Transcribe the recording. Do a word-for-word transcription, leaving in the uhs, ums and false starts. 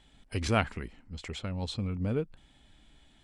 Exactly, Mister Samuelson admitted.